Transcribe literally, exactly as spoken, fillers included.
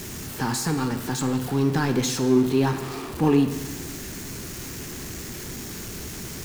Taas samalle tasolle kuin taidesuuntia, poli...